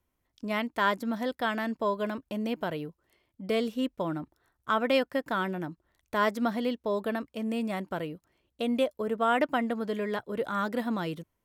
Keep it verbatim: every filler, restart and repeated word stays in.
ഞാൻ താജ്മഹൽ കാണാൻ പോകണം എന്നേ പറയൂ. ഡൽഹി പോണം, അവിടെയൊക്കെ കാണണം, താജ്മഹലിൽ പോകണം എന്നേ ഞാൻ പറയൂ. എൻറെ ഒരുപാട് പണ്ട് മുതലുള്ള ഒരു ആഗ്രഹമായിരു